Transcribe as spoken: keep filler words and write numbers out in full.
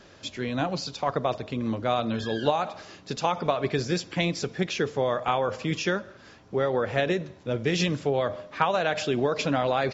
And that was to talk about the kingdom of God. And there's a lot to talk about because this paints a picture for our future, where we're headed, the vision for how that actually works in our lives